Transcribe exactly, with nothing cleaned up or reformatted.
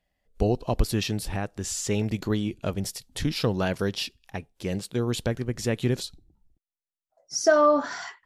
Both oppositions had the same degree of institutional leverage against their respective executives. So